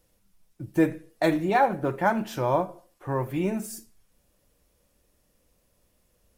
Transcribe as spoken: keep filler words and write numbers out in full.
The Eliar do Camcho province